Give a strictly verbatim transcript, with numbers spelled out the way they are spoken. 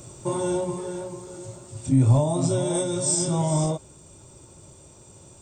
في هذا الساعة